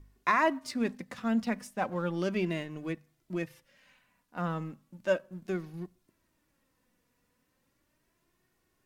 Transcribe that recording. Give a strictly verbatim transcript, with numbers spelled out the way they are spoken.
add to it the context that we're living in with with um, the the